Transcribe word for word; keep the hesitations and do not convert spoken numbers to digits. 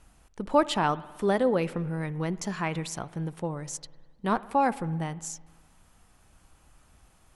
The poor child fled away from her and went to hide herself in the forest, not far from thence.